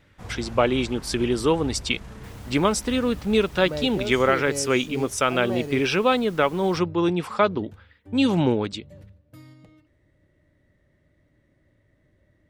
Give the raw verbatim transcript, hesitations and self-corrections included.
Болезнью цивилизованности, демонстрирует мир таким, где выражать свои эмоциональные переживания давно уже было не в ходу, не в моде.